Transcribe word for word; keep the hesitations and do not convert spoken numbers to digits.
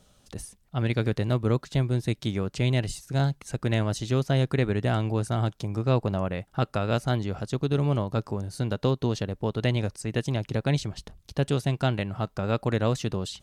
です。アメリカ拠点のブロックチェーン分析企業チェイナリシスが昨年は史上最悪レベルで暗号資産ハッキングが行われ、ハッカーがさんじゅうはちおくドルもの額を盗んだと同社レポートでにがつついたちに明らかにしました。北朝鮮関連のハッカーがこれらを主導し、